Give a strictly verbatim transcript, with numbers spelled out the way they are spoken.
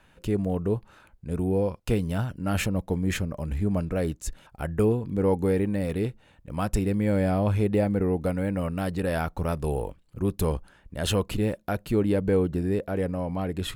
kĩmũndũ nĩruo Kenya National Commission on Human Rights. Andũ mĩrongo ĩrĩ na erĩ nĩ mateire mĩoyo yao hĩndĩ ya mĩrũrũngano ĩno na njĩra ya kũrathwo. Ruto nĩ acokire akĩũria mbeũ njĩthĩ arĩa nao marĩ